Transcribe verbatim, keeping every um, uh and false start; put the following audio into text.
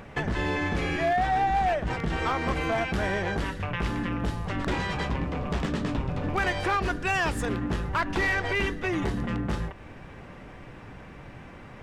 Yeah, I'm a fat man. When it comes to dancing, I can't be beat.